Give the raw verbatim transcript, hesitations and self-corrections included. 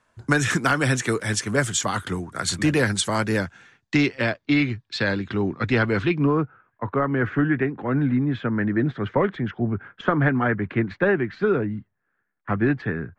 Men, nej, men han skal, han skal i hvert fald svare klogt. Altså men... det der, han svarer der, det er ikke særlig klogt. Og det har i hvert fald ikke noget at gøre med at følge den grønne linje, som man i Venstres folketingsgruppe, som han mig bekendt stadigvæk sidder i, har vedtaget.